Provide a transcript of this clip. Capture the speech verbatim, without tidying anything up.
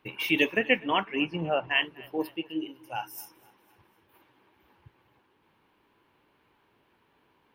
She regretted not raising her hand before speaking in class.